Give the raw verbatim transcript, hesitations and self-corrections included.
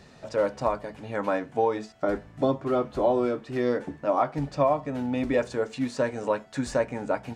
After I talk, I can hear my voice. If I bump it up to all the way up to here, now I can talk, and then maybe after a few seconds, like two seconds, I can